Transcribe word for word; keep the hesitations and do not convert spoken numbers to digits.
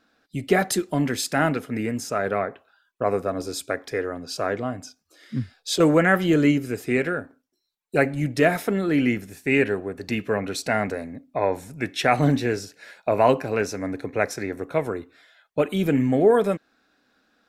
You get to understand it from the inside out rather than as a spectator on the sidelines. Mm. So whenever you leave the theater, like you definitely leave the theater with a deeper understanding of the challenges of alcoholism and the complexity of recovery. But even more than